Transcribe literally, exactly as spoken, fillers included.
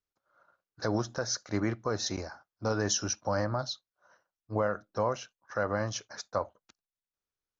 Le gusta escribir poesía, dos de sus poemas, "Where Does Revenge Stop?